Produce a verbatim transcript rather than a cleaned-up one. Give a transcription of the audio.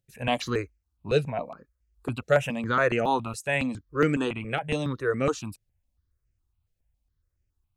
and actually live my life. Because depression, anxiety, all of those things, ruminating, not dealing with your emotions,